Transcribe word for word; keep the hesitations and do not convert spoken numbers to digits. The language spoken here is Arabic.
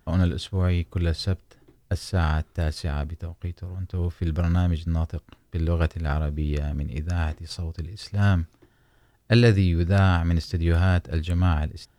هنا الأسبوعي كل سبت الساعة التاسعة بتوقيت تورونتو في البرنامج الناطق باللغة العربية من إذاعة صوت الإسلام الذي يذاع من استديوهات الجماعة الإسلامية.